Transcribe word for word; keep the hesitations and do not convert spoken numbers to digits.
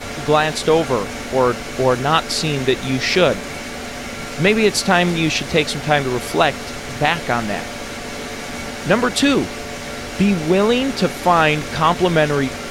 glanced over or or not seen that you should. Maybe it's time you should take some time to reflect back on that. Number two, be willing to find complementary